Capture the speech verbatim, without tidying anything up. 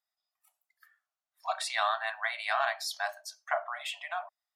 Fluxion and radionics methods of preparation do not